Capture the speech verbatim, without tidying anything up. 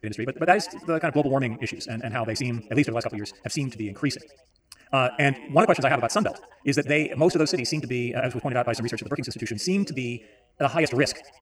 industry, but, but that is the kind of global warming issues and, and how they seem, at least over the last couple of years, have seemed to be increasing. Uh, and one of the questions I have about Sunbelt is that they, most of those cities seem to be, as was pointed out by some research at the Brookings Institution, seem to be the highest risk